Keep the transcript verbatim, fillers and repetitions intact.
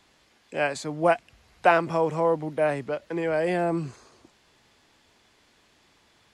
Yeah, it's a wet, damp, old, horrible day. But anyway, um,